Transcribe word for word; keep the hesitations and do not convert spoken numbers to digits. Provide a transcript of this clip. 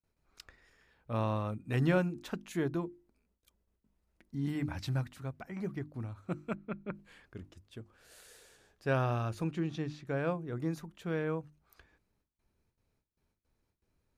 어, 내년 첫 주에도 이 마지막 주가 빨리 오겠구나. 그렇겠죠. 자, 송준신 씨가요. 여긴 속초예요.